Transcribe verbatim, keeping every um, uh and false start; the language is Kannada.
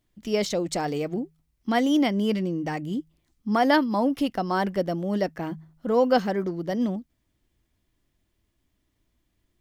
ವ್ಯಕ್ತಿಯ ಶೌಚಾಲಯವು, ಮಲೀನ ನೀರಿನಿಂದಾಗಿ ಮಲ-ಮೌಖಿಕ ಮಾರ್ಗದ ಮೂಲಕ ರೋಗ ಹರಡುವುದನ್ನು